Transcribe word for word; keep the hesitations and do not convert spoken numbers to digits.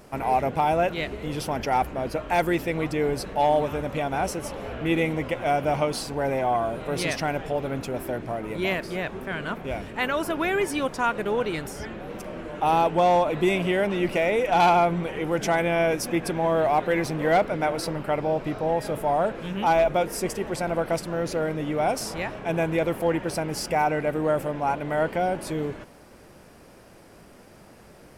on autopilot. Yeah. You just want draft mode. So everything we do is all within the P M S. It's meeting the uh, the hosts where they are versus yeah. trying to pull them into a third party. Yeah, yeah, fair enough. Yeah. And also, where is your target audience? Uh, well, being here in the U K, um, we're trying to speak to more operators in Europe and met with some incredible people so far. Mm-hmm. Uh, about sixty percent of our customers are in the U S, yeah. and then the other forty percent is scattered everywhere from Latin America to